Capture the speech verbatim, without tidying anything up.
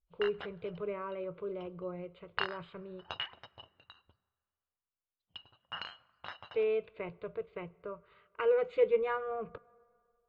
quiz in tempo reale, io poi leggo e certo lasciami. Perfetto, perfetto. Allora ci aggiorniamo